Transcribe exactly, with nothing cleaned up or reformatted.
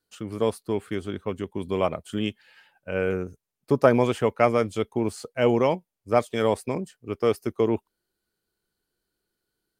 wzrostów, jeżeli chodzi o kurs dolara, czyli tutaj może się okazać, że kurs euro zacznie rosnąć, że to jest tylko ruch